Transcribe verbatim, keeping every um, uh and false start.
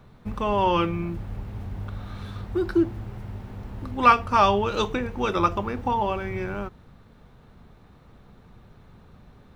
ก่อนก็คือกูรักเขาเออกูรักเขาไม่พออะไรเงี้ย